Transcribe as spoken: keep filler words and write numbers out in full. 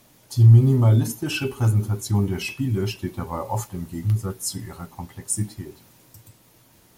Die minimalistische Präsentation der Spiele steht dabei oft im Gegensatz zu ihrer Komplexität.